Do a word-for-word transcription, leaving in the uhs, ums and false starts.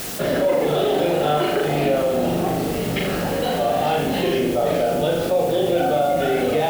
I'm kidding about that. Let's talk a little bit about the